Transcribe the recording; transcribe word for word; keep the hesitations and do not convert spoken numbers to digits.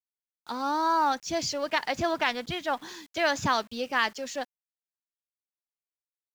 哦，确实我感而且我感觉这种这种小笔杆就是